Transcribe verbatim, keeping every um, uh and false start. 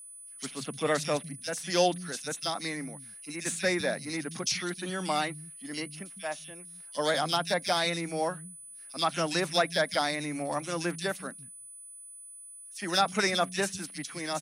We're supposed to put ourselves, that's the old Chris, that's not me anymore. You need to say that. You need to put truth in your mind. You need to make confession. All right, I'm not that guy anymore. I'm not going to live like that guy anymore. I'm going to live different. See, we're not putting enough distance between us